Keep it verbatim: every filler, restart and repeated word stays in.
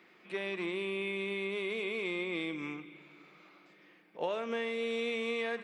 كريم ومن